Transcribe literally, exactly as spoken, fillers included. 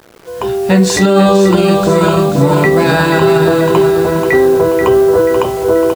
and slowly grow more round.